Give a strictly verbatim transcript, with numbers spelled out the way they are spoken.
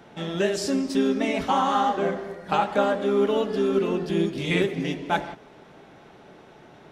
Listen to me holler, cock-a-doodle-doodle-doo, give me back